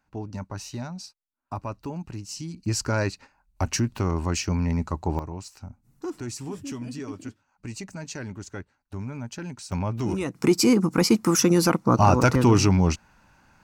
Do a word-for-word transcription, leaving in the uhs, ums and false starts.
полдня пасьянс, а потом прийти и сказать, а что это вообще у меня никакого роста? То есть вот в чем дело. Прийти к начальнику и сказать, да у меня начальник самодур. Нет, прийти и попросить повышения зарплаты. А, вот так тоже можно.